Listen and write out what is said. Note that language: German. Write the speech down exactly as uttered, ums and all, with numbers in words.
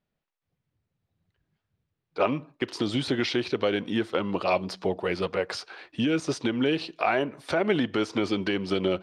Dann gibt es eine süße Geschichte bei den I F M Ravensburg Razorbacks. Hier ist es nämlich ein Family Business in dem Sinne.